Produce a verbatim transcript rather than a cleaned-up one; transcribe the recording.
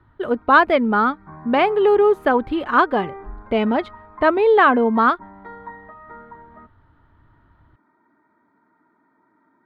ઉત્પાદનમાં બેંગલુરુ સૌથી આગળ તેમજ તમિલનાડુમાં